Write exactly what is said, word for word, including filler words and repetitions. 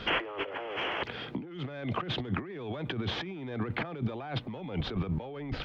Newsman Chris McGreal went to the scene and recounted the last moments of the Boeing